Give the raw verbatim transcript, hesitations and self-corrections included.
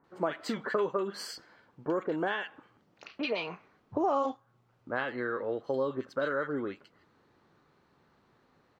My two co-hosts, Brooke and Matt. Evening. Hello. Matt, your old hello gets better every week.